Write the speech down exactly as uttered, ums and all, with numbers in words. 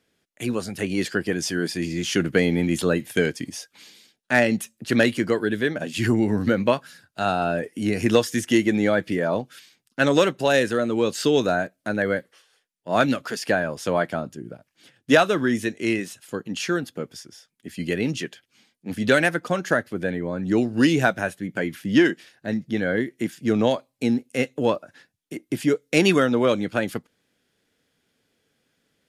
he wasn't taking his cricket as seriously as he should have been in his late thirties. And Jamaica got rid of him, as you will remember. Uh, yeah, he lost his gig in the I P L. And a lot of players around the world saw that and they went, well, I'm not Chris Gayle, so I can't do that. The other reason is for insurance purposes. If you get injured, if you don't have a contract with anyone, your rehab has to be paid for you. And, you know, if you're not in, well, if you're anywhere in the world and you're playing for